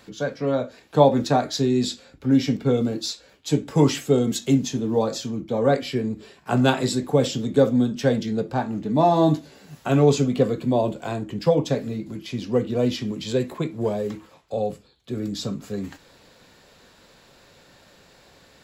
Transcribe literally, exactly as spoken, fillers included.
et cetera, carbon taxes, pollution permits, to push firms into the right sort of direction. And that is the question of the government changing the pattern of demand. And also we cover command and control technique, which is regulation, which is a quick way of doing something.